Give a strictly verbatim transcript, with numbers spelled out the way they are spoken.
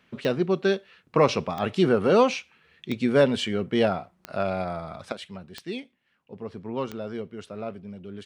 οποιαδήποτε πρόσωπα. Αρκεί βεβαίως η κυβέρνηση η οποία α, θα σχηματιστεί, ο Πρωθυπουργός δηλαδή ο οποίος θα λάβει την εντολή